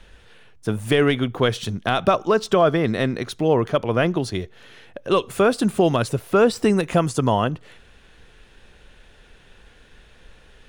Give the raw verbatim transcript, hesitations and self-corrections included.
It's a very good question. Uh, but let's dive in and explore a couple of angles here. Look, first and foremost, the first thing that comes to mind